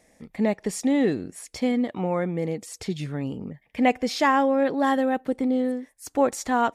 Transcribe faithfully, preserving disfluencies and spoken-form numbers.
Connect the snooze, ten more minutes to dream. Connect the shower, lather up with the new sports talk,